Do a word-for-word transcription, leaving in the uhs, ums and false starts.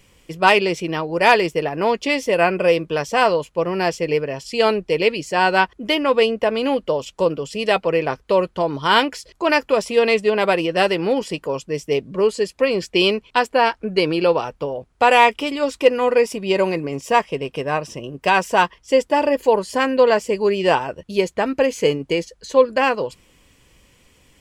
Los bailes inaugurales de la noche serán reemplazados por una celebración televisada de noventa minutos, conducida por el actor Tom Hanks, con actuaciones de una variedad de músicos, desde Bruce Springsteen hasta Demi Lovato. Para aquellos que no recibieron el mensaje de quedarse en casa, se está reforzando la seguridad y están presentes soldados.